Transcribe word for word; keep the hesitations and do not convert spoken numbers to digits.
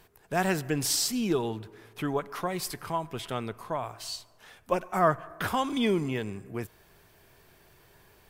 That has been sealed through what Christ accomplished on the cross. But our communion with